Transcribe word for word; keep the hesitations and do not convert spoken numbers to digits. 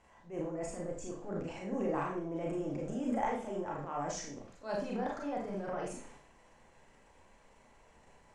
بمناسبة قرب حلول العام الميلادي الجديد ألفين وأربعة وعشرين. وفي برقية من الرئيس